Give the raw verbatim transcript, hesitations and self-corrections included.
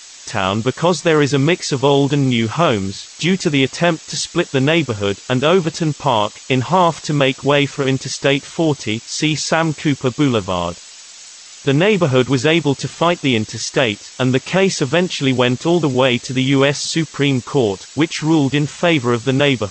town because there is a mix of old and new homes, due to the attempt to split the neighborhood, and Overton Park, in half to make way for Interstate forty, see Sam Cooper Boulevard. The neighborhood was able to fight the interstate, and the case eventually went all the way to the U S Supreme Court, which ruled in favor of the neighborhood.